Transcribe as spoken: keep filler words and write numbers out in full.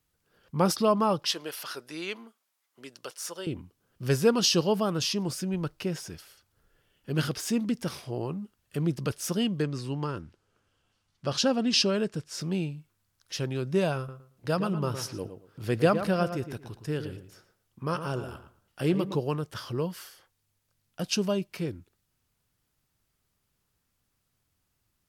מאסלו אמר, כשמפחדים, מתבצרים. וזה מה שרוב האנשים עושים עם הכסף. הם מחפשים ביטחון, הם מתבצרים במזומן. ועכשיו אני שואל את עצמי, כשאני יודע גם על מאסלו, וגם קראתי את הכותרת, מה הלאה? האם הקורונה תחלוף? התשובה היא כן.